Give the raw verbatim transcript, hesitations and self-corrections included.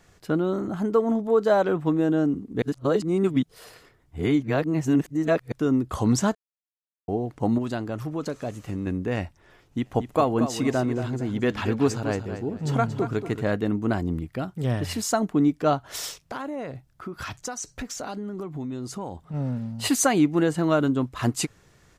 저는 한동훈 후보자를 보면은 어떤 검사 법무부 장관 후보자까지 됐는데 이 법과 원칙이라는 걸 항상 입에 달고 살아야 되고 음. 철학도 그렇게 돼야 되는 분 아닙니까? 예. 실상 보니까 딸의 그 가짜 스펙 쌓는 걸 보면서 음. 실상 이분의 생활은 좀 반칙